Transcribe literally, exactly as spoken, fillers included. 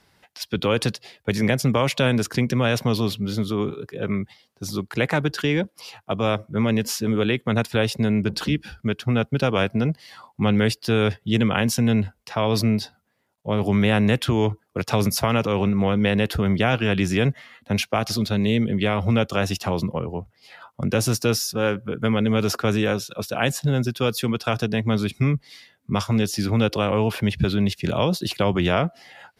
Das bedeutet, bei diesen ganzen Bausteinen, das klingt immer erstmal so ein bisschen so, ähm, das sind so Kleckerbeträge. Aber wenn man jetzt überlegt, man hat vielleicht einen Betrieb mit hundert Mitarbeitenden und man möchte jedem Einzelnen tausend Euro mehr netto oder eintausendzweihundert Euro mehr netto im Jahr realisieren, dann spart das Unternehmen im Jahr hundertdreißigtausend Euro. Und das ist das, wenn man immer das quasi aus, aus der einzelnen Situation betrachtet, denkt man sich, hm, machen jetzt diese hundertdrei Euro für mich persönlich viel aus? Ich glaube ja.